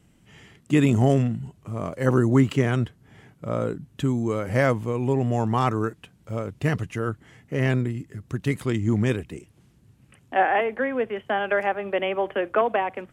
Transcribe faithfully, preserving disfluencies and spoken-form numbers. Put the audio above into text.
getting home uh, every weekend uh, to uh, have a little more moderate uh, temperature and particularly humidity. I agree with you, Senator. Having been able to go back and